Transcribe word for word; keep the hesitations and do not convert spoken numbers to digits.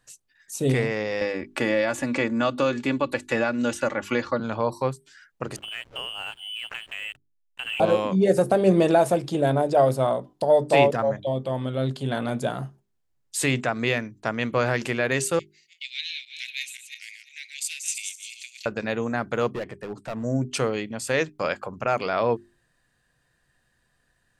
Sí, que, que hacen que no todo el tiempo te esté dando ese reflejo en los ojos, porque claro, o- y esas también me las alquilan allá, o sea, todo, sí, todo, todo, también. todo, todo me lo alquilan allá. Sí, también, también podés alquilar eso. A tener una propia que te gusta mucho y no sé, podés comprarla. O